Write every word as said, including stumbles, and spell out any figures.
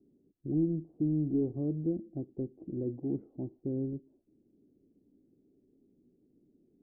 Wintzingerode attaque la gauche française.